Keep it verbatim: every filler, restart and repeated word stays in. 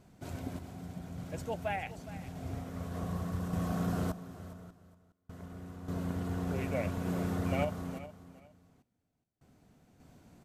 Let's go fast. Let's go fast. What are you doing? No? No?